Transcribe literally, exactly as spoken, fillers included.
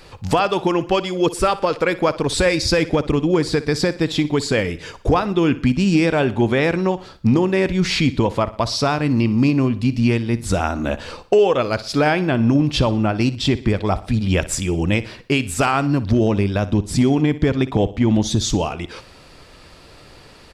Vado con un po' di WhatsApp al tre quattro sei sei quattro due sette sette cinque sei. Quando il P D era al governo non è riuscito a far passare nemmeno il D D L Zan. Ora la Schlein annuncia una legge per la filiazione e Zan vuole l'adozione per le coppie omosessuali.